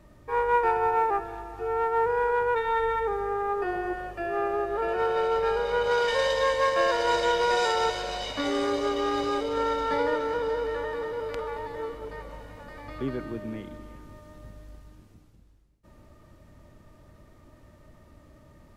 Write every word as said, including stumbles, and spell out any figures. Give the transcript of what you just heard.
Leave it with me.